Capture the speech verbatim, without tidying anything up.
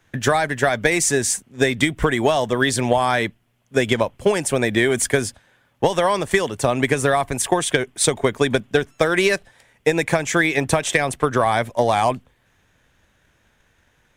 drive-to-drive basis, they do pretty well. The reason why they give up points when they do, it's because, well, they're on the field a ton because their offense scores so quickly, but they're thirtieth in the country in touchdowns per drive allowed.